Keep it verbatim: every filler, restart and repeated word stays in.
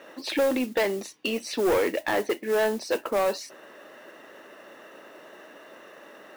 slowly bends eastward as it runs across